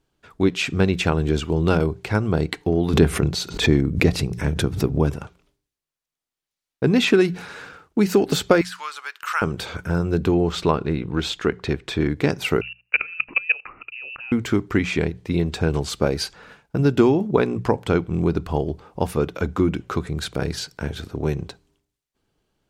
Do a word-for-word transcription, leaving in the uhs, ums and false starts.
which many challengers will know can make all the difference to getting out of the weather. Initially, we thought the space was a bit cramped and the door slightly restrictive to get through. To appreciate the internal space, and the door, when propped open with a pole, offered a good cooking space out of the wind.